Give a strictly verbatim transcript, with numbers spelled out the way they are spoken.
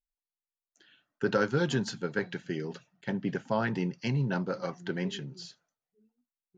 The divergence of a vector field can be defined in any number of dimensions.